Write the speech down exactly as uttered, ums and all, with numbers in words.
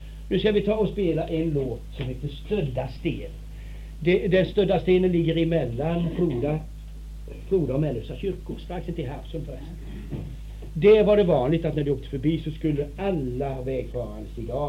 Nu ska vi ta och spela en låt som heter Stödda sten. Det, den stödda stenen ligger emellan Floda, Floda och Mellösa kyrkor, strax till Harpsund förresten. Det var det vanligt att när de åkte förbi så skulle alla vägfarande stiga av.